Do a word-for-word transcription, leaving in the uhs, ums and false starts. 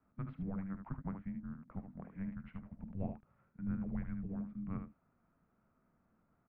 Next morning, I pricked my finger and covered my handkerchief with the blood, and then awaited Lawrence in bed.